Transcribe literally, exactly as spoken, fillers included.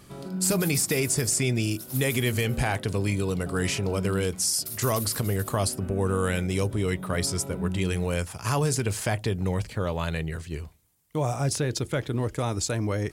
So many states have seen the negative impact of illegal immigration, whether it's drugs coming across the border and the opioid crisis that we're dealing with. How has it affected North Carolina in your view? Well, I'd say it's affected North Carolina the same way